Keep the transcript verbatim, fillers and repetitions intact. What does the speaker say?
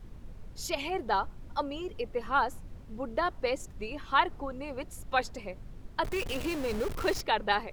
ਸ਼ਹਿਰ ਦਾ ਅਮੀਰ ਇਤਿਹਾਸ ਬੁਡਾਪੇਸਟ ਦੇ ਹਰ ਕੋਨੇ ਵਿੱਚ ਸਪੱਸ਼ਟ ਹੈ, ਅਤੇ ਇਹ ਮੈਨੂੰ ਖੁਸ਼ ਕਰਦਾ ਹੈ।